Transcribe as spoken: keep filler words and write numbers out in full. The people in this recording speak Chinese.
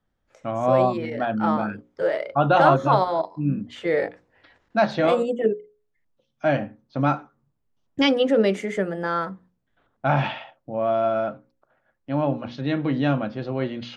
所哦，以明白明白。嗯，对，好的刚好的，好嗯，是。那行，那你准哎，什么？那你准备吃什么呢？哎，我因为我们时间不一样嘛，其实我已经吃。